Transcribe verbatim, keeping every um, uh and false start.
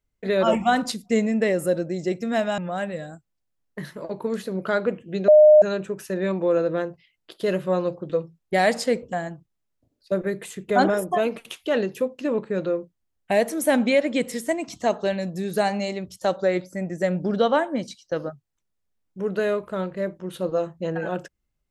Biliyorum. Hayvan Çiftliği'nin de yazarı diyecektim hemen var ya. Okumuştum. Kanka bin dokuz çok seviyorum bu arada. Ben iki kere falan okudum. Gerçekten. Tabii küçükken Kanka ben sen, ben küçükken de çok kitap okuyordum. hayatım sen bir yere getirsene kitaplarını düzenleyelim kitapları hepsini dizelim. Burada var mı hiç kitabı? Burada yok kanka, hep Bursa'da. Yani artık